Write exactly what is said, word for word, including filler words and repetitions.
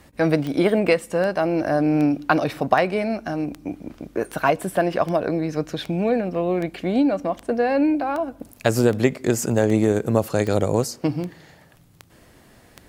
Ja, und wenn die Ehrengäste dann ähm, an euch vorbeigehen, ähm, reizt es dann nicht auch mal irgendwie so zu schmulen und so, die Queen, was macht sie denn da? Also der Blick ist in der Regel immer frei geradeaus. Mhm.